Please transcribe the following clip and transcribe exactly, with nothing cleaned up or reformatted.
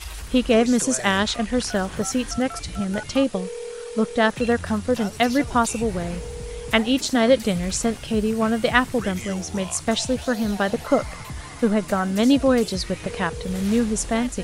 He gave Missus Ashe and herself the seats next to him at table, looked after their comfort in every possible way, and each night at dinner sent Katie one of the apple dumplings made specially for him by the cook, who had gone many voyages with the captain and knew his fancy.